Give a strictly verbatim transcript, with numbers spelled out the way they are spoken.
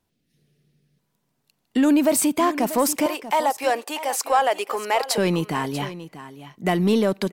L'Università Ca' Foscari è la più antica scuola di commercio in Italia. Dal milleottocento